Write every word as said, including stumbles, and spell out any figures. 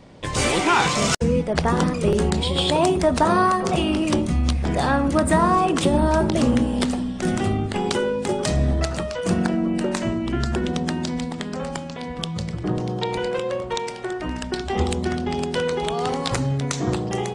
不看。谁的巴黎是谁的巴黎？但我在这里。